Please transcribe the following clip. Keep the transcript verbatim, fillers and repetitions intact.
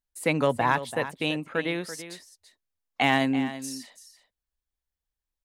single batch that's being produced. And